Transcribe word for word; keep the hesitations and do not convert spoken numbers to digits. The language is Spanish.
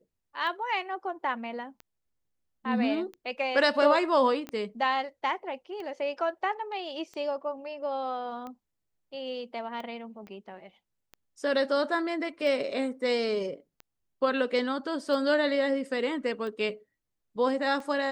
Ah, bueno, contámela. A ver, Ujú. es Pero que después va y tú, vos, ¿oíste? da, está tranquilo, seguí contándome y, y sigo conmigo y te vas a reír un poquito, a ver. Sobre todo también de que, este, por lo que noto, son dos realidades diferentes, porque vos estabas fuera